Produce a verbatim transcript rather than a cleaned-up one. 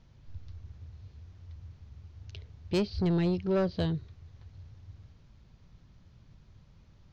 песня мои глаза.